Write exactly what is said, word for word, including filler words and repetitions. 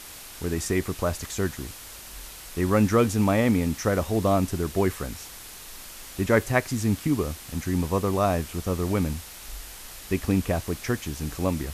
where they save for plastic surgery. They run drugs in Miami and try to hold on to their boyfriends. They drive taxis in Cuba and dream of other lives with other women. They clean Catholic churches in Colombia.